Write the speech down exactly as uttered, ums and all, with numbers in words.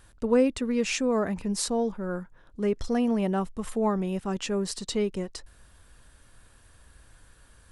The way to reassure and console her lay plainly enough before me if I chose to take it.